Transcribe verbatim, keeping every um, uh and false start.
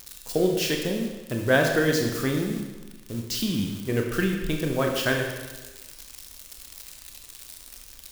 cold chicken, and raspberries and cream, and tea in a pretty pink and white china.